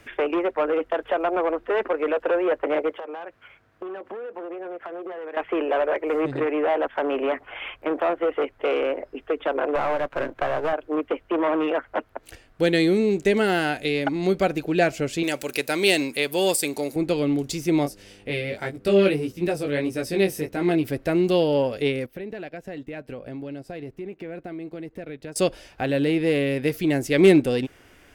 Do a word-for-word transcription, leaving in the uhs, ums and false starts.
feliz de poder estar charlando con ustedes, porque el otro día tenía que charlar y no pude porque vino mi familia de Brasil. La verdad que les doy prioridad a la familia. Entonces este estoy charlando ahora para, para dar mi testimonio. Bueno, y un tema eh, muy particular, Georgina, porque también eh, vos, en conjunto con muchísimos eh, actores, distintas organizaciones, se están manifestando eh, frente a la Casa del Teatro en Buenos Aires. Tiene que ver también con este rechazo a la ley de, de financiamiento.